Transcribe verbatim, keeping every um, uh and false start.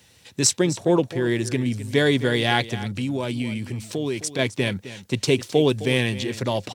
The spring portal period is going to be very, very active, and B Y U, you can fully expect them to take full advantage if at all